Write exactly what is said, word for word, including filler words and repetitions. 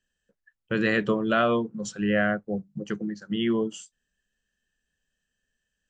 Entonces dejé todo a un lado, no salía con- mucho con mis amigos,